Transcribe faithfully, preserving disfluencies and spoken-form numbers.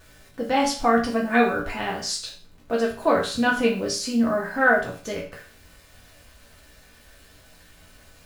The best part of an hour passed, but of course nothing was seen or heard of Dick.